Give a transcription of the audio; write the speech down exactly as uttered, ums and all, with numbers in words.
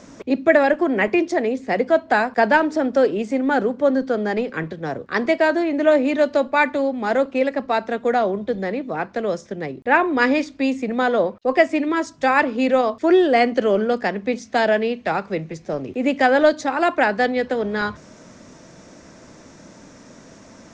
ఇప్పటి వరకు నటించని సరికొత్త కథాంశంతో ఈ సినిమా రూపొందుతుందని అంటున్నారు. అంతేకాదు ఇందులో హీరోతో పాటు మరో కీలక పాత్ర కూడా ఉంటుందని వార్తలు వస్తున్నాయి. రామ్ మహేష్ పి సినిమాలో ఒక cinema star hero full length role లో కనిపిస్తారని టాక్ వినిపిస్తోంది. ఇది కథలో చాలా ప్రాధాన్యత ఉన్న